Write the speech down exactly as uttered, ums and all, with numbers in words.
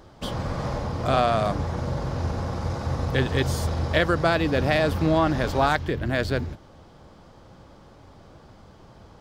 Uh, it, it's everybody that has one has liked it and has a